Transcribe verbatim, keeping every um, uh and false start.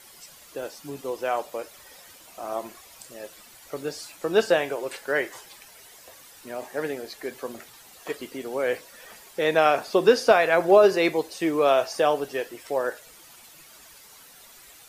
uh, smooth those out. But um, yeah, from this from this angle, it looks great. You know, everything looks good from fifty feet away. And uh, so this side, I was able to uh, salvage it before